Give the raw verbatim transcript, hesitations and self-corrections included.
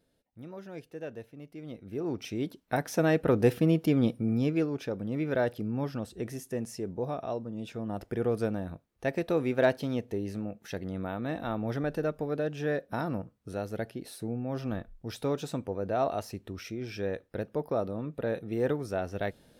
Nemožno ich teda definitívne vylúčiť, ak sa najprv definitívne nevylúči alebo nevyvráti možnosť existencie Boha alebo niečoho nadprirodzeného. Takéto vyvrátenie teizmu však nemáme a môžeme teda povedať, že áno, zázraky sú možné. Už z toho, čo som povedal, asi tušíš, že predpokladom pre vieru v zázrak